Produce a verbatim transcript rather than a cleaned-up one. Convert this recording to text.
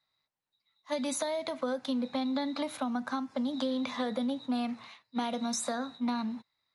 Her desire to work independently from a company gained her the nickname Mademoiselle None.